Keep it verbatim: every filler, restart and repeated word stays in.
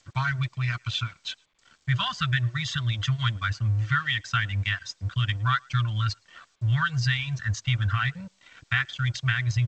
for bi-weekly episodes. We've also been recently joined by some very exciting guests, including rock journalist Warren Zanes and Stephen Hayden, Backstreets Magazine